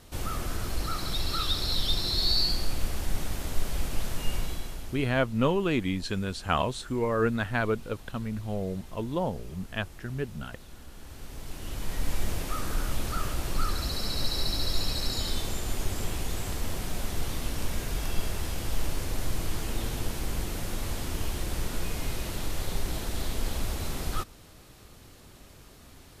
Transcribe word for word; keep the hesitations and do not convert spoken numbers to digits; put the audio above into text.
We have no ladies in this house who are in the habit of coming home alone after midnight.